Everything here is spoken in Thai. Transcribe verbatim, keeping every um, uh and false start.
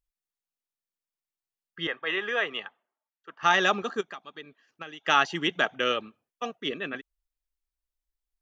เปลี่ยนไปเรื่อยๆเนี่ยสุดท้ายแล้วมันก็คือกลับมาเป็นนาฬิกาชีวิตแบบเดิมต้องเปลี่ยนเนี่ยนาฬิ